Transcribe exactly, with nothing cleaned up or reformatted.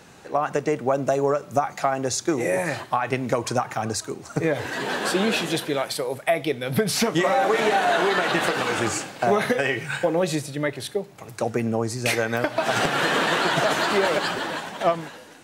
like they did when they were at that kind of school. Yeah. I didn't go to that kind of school. Yeah. So you should just be, like, sort of egging them and stuff yeah, like that. Yeah, we, uh, we make different noises. Uh, what noises did you make at school? Probably gobbing noises, I don't know. Yeah. Um,